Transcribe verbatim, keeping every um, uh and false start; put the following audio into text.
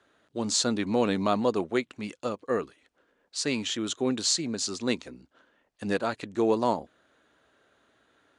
One Sunday morning my mother waked me up early, saying she was going to see Missus Lincoln and that I could go along.